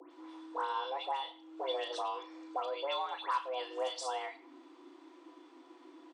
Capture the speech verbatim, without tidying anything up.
Uh, like that pretty late as well. But we do want to copy of this layer.